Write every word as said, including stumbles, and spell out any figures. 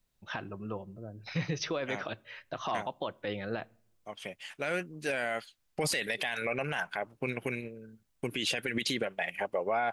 ขันหลวมๆไปก่อนช่วยไปก่อนอ่าแต่คอก็ปลครับดไปอย่างนั้นแหละโอเคแล้วจะโปรเซสในการลดน้ำหนักครับคุณคุณคุณปีใช้เป็นวิธีแบบไหนครับแบบว่า